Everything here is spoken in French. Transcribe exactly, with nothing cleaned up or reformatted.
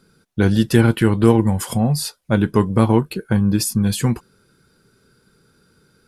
La littérature d'orgue en France, à l'époque baroque, a une destination précise.